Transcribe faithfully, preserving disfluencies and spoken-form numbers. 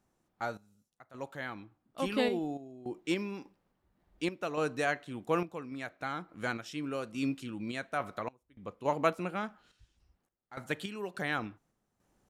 אז אתה לא קיים. כאילו, אם, אם אתה לא יודע, כאילו, קודם כל מי אתה, ואנשים לא יודעים, כאילו, מי אתה, ואתה לא מספיק בטוח בעצמך, אז זה כאילו לא קיים.